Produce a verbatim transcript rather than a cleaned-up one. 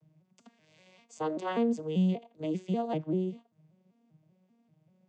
Sometimes we may feel like we